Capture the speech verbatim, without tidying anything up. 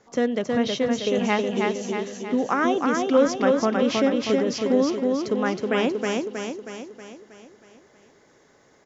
turn the questions they have is, do I disclose my condition to the school, to my friends?